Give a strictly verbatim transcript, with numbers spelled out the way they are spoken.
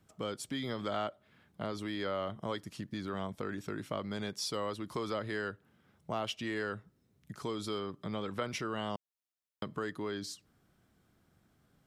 But speaking of that, as we, uh, I like to keep these around thirty, thirty-five minutes. So as we close out here, last year, you close a, another venture round at Breakaways.